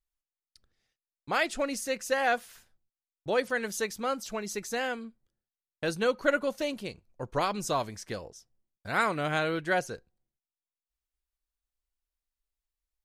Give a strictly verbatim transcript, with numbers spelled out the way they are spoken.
My twenty-six F, boyfriend of six months, twenty-six M, has no critical thinking or problem-solving skills, and I don't know how to address it.